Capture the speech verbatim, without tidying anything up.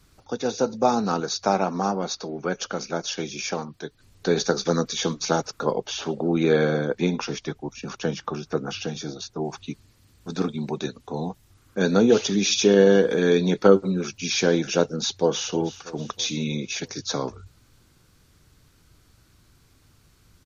chociaż zadbana, ale stara, mała stołóweczka z lat sześćdziesiątych. To jest tak zwana tysiąclatka, obsługuje większość tych uczniów, część korzysta na szczęście ze stołówki w drugim budynku. No i oczywiście nie pełni już dzisiaj w żaden sposób funkcji świetlicowych.